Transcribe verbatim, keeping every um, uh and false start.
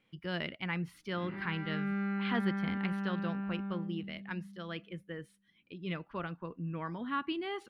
good. And I'm still kind of hesitant. I still don't quite believe it. I'm still like, is this, you know, quote unquote, normal happiness,